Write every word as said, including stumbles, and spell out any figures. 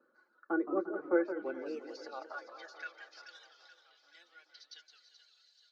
And it wasn't the first one either, so I, I just don't understand. I've never understood them.